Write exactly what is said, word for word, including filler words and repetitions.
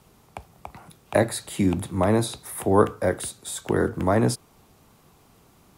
x cubed minus four x squared minus